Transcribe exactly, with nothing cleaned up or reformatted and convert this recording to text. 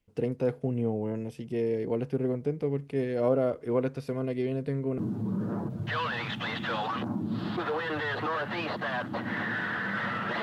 treinta de junio, weón. Así que igual estoy recontento porque ahora, igual esta semana que viene tengo una...